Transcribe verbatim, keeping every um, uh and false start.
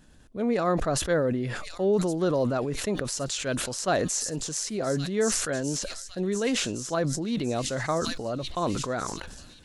When we are in prosperity, oh the little that we think of such dreadful sights, and to see our dear friends and relations lie bleeding out their heart blood upon the ground.